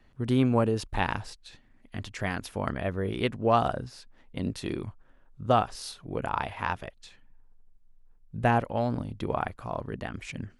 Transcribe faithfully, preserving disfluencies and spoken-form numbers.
redeem what is past, and to transform every it was into thus would I have it. That only do I call redemption.